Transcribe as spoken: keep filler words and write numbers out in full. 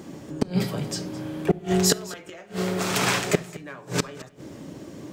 Mm-hmm. So, my dear, kasi now, why